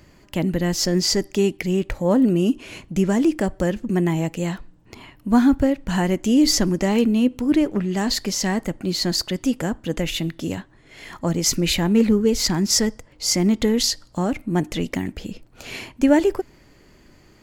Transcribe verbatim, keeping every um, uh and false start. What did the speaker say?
Canberra संसद के great hall में दिवाली का पर्व मनाया गया। वहाँ पर भारतीय समुदाय ने पूरे उल्लास के साथ अपनी संस्कृति का प्रदर्शन किया और इसमें शामिल हुए सांसद, सेनेटर्स और मंत्रीगण भी। दिवाली को